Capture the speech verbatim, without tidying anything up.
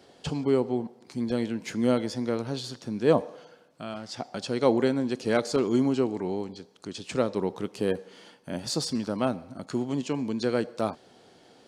첨부 여부 굉장히 좀 중요하게 생각을 하셨을 텐데요. 아, 자, 저희가 올해는 이제 계약서를 의무적으로 이제 그 제출하도록 그렇게 했었습니다만 그 부분이 좀 문제가 있다.